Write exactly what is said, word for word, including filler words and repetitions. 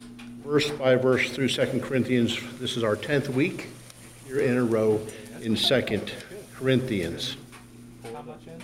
verse by verse through Second Corinthians. This is our tenth week here in a row in Second Corinthians.